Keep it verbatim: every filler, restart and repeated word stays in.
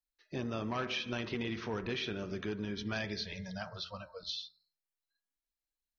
in the March nineteen eighty-four edition of the Good News magazine, and that was when it was